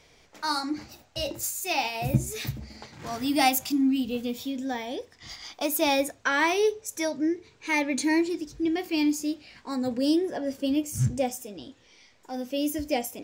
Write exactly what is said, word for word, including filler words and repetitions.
Um, it says, well, you guys can read it if you'd like. It says, I, Stilton, had returned to the Kingdom of Fantasy on the wings of the Phoenix Destiny. Of the Phoenix of Destiny.